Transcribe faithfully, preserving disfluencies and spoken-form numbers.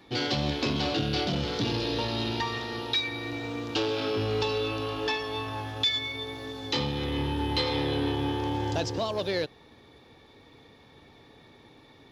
That's Paul Revere.